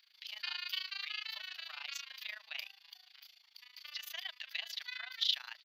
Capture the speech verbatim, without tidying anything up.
pin on eight three over the rise in the fairway. To set up the best approach shot,